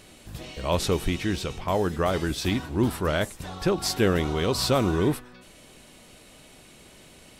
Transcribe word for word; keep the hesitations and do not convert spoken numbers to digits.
It also features a power driver's seat, roof rack, tilt steering wheel, sunroof,